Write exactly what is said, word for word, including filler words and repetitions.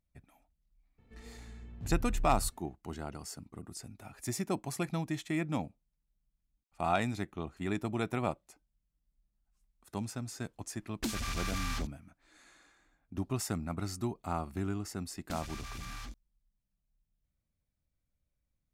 jednou. Přetoč pásku, požádal jsem producenta. Chci si to poslechnout ještě jednou. Fajn, řekl, chvíli to bude trvat. V tom jsem se ocitl před hledaným domem. Dupl jsem na brzdu a vylil jsem si kávu do klína.